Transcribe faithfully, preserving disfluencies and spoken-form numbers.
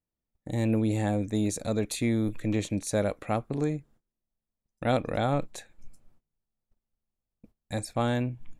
And we have these other two conditions set up properly. Route, route. That's fine.